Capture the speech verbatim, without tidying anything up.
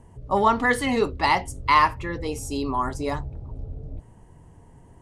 Oh, one person who bets after they see Marzia.